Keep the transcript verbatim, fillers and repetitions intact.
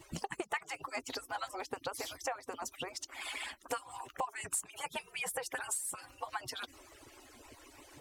I tak dziękuję Ci, że znalazłeś ten czas i że chciałeś do nas przyjść. To powiedz mi, w jakim jesteś teraz momencie, że